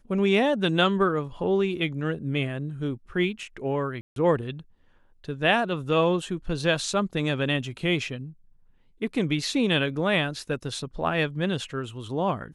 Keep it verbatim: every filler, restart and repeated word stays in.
When we add the number of wholly ignorant men who preached or exhorted to that of those who possess something of an education, it can be seen at a glance that the supply of ministers was large.